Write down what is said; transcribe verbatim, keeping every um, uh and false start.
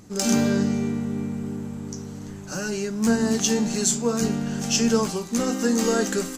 I imagine his wife, she don't look nothing like a